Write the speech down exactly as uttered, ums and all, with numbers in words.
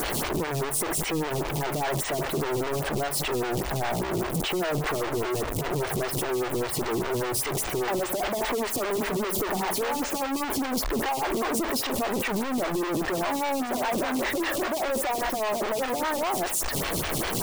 when I was sixteen, I, I got accepted in the Northwestern um, chair program at, at Northwestern University when I was sixteen. And was that, that's when you started to produce with the house? You always started to produce with God. You was at the Chicago Tribune that you were going. Oh, I don't know. That was that uh, later on.